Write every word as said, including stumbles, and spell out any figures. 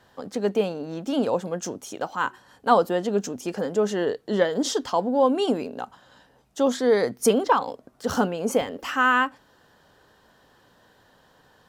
这个电影一定有什么主题的话，那我觉得这个主题可能就是人是逃不过命运的。就是警长很明显他